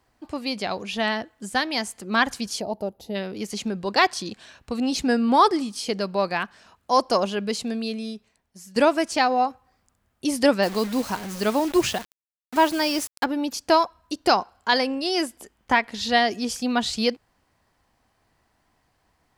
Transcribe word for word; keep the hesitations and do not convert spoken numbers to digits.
powiedział, że zamiast martwić się o to, czy jesteśmy bogaci, powinniśmy modlić się do Boga o to, żebyśmy mieli zdrowe ciało i zdrowego ducha, zdrową duszę. Ważne jest, aby mieć to i to, ale nie jest tak, że jeśli masz jedno